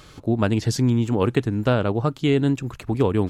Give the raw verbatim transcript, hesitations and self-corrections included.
만약에 재승인이 좀 어렵게 된다라고 하기에는 좀 그렇게 보기 어려운